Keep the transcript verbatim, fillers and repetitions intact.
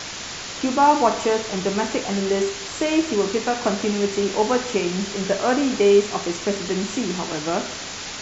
Cuba watchers and domestic analysts say he will prefer continuity over change in the early days of his presidency, however.